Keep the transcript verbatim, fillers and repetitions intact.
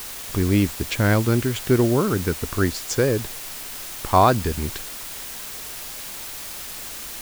believed the child understood a word that the priest said. Pod didn't.